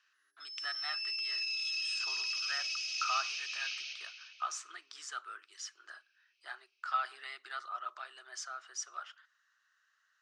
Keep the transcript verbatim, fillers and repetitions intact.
Piramitler nerede diye sorulduğunda hep Kahire derdik ya. Aslında Giza bölgesinde. Yani Kahire'ye biraz arabayla mesafesi var.